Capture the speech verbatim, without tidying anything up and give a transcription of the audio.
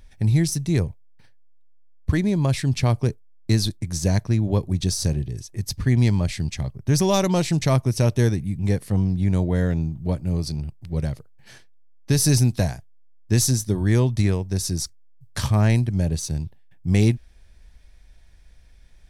And here's the deal. Premium mushroom chocolate is exactly what we just said it is. It's premium mushroom chocolate. There's a lot of mushroom chocolates out there that you can get from you know where and what knows and whatever. This isn't that. This is the real deal. This is kind medicine made